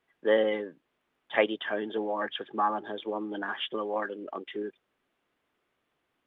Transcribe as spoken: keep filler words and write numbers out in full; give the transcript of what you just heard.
the Tidy Towns Awards, which Malin has won the national award on, on two